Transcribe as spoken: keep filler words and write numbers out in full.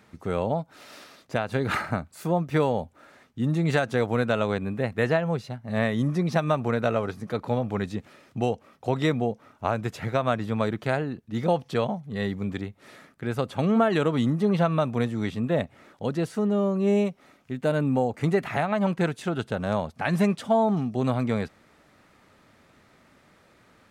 있고요. 자, 저희가 수험표 인증샷 제가 보내달라고 했는데 내 잘못이야. 예, 인증샷만 보내달라고 그랬으니까 그것만 보내지. 뭐 거기에 뭐 아 근데 제가 말이죠 막 이렇게 할 리가 없죠. 예, 이분들이. 그래서 정말 여러분 인증샷만 보내주고 계신데 어제 수능이 일단은 뭐 굉장히 다양한 형태로 치러졌잖아요. 난생 처음 보는 환경에서.